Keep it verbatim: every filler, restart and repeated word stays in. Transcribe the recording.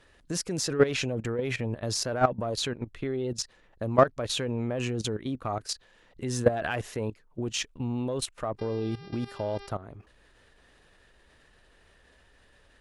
This consideration of duration as set out by certain periods and marked by certain measures or epochs is that, I think, which most properly we call time.